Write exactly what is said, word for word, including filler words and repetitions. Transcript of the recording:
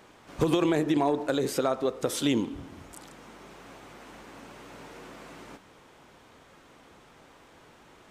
हुज़ूर मेहदी मऊद अलैहिस्सलातु व तस्लीम